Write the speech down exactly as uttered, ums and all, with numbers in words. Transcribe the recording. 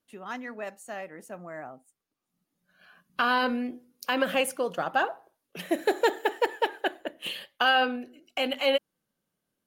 you on your website or somewhere else? Um, I'm a high school dropout. um, and, and